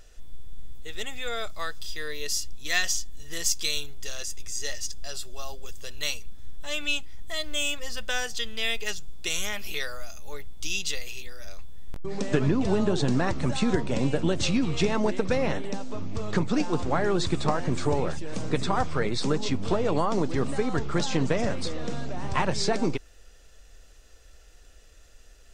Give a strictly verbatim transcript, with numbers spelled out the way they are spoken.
If any of you are curious, yes, this game does exist, as well with the name. I mean, that name is about as generic as Band Hero or D J Hero. The new Windows and Mac computer game that lets you jam with the band. Complete with wireless guitar controller, Guitar Praise lets you play along with your favorite Christian bands. Add a second